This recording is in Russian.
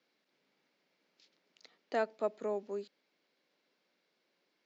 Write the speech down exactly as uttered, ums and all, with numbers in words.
так попробуй